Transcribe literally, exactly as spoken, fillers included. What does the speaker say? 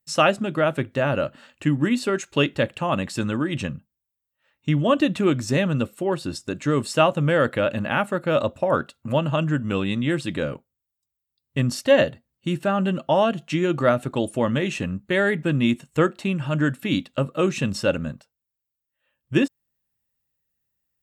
seismographic data to research plate tectonics in the region. He wanted to examine the forces that drove South America and Africa apart one hundred million years ago. Instead, he found an odd geographical formation buried beneath thirteen hundred feet of ocean sediment. This